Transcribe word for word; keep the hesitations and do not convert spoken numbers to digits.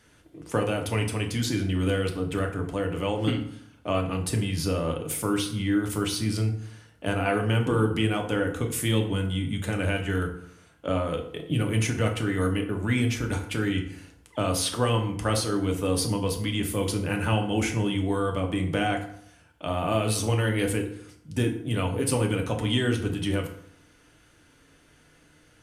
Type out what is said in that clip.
For that twenty twenty-two season, you were there as the director of player development uh, on Timmy's uh, first year, first season. And I remember being out there at Cook Field when you, you kind of had your, uh, you know, introductory or reintroductory uh, scrum presser with uh, some of us media folks, and, and how emotional you were about being back. Uh, I was just wondering if it did, you know, it's only been a couple years, but did you have